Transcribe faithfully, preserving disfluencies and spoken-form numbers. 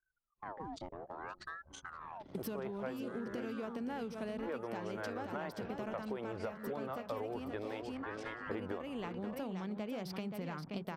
Itzordu hori urtero joaten da Euskal Herritik taldetxo bat lasterketa horretan parte hartzeko aitzakiarekin herritarrei laguntza humanitaria eskaintzera. Eta